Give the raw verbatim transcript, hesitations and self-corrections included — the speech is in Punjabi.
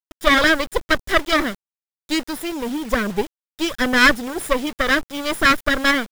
ਚੌਲਾਂ ਵਿੱਚ ਪੱਥਰ ਕਿਉਂ ਹੈ? ਕੀ ਤੁਸੀਂ ਨਹੀਂ ਜਾਣਦੇ ਕਿ ਅਨਾਜ ਨੂੰ ਸਹੀ ਤਰ੍ਹਾਂ ਕਿਵੇਂ ਸਾਫ਼ ਕਰਨਾ ਹੈ?